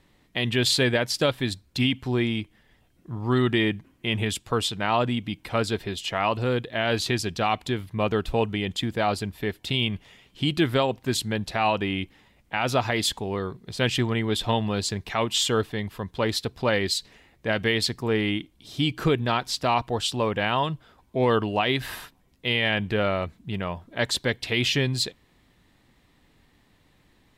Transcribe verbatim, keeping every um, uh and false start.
and just say that stuff is deeply rooted in his personality because of his childhood. As his adoptive mother told me in two thousand fifteen, he developed this mentality as a high schooler, essentially when he was homeless and couch surfing from place to place, that basically he could not stop or slow down, or life and, uh, you know, expectations